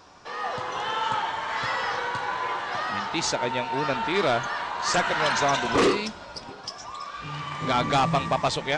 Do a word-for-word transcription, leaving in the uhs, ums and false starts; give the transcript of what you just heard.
Mintis sa kanyang unang tira. Second one's on the way. Gagapang papasok yan.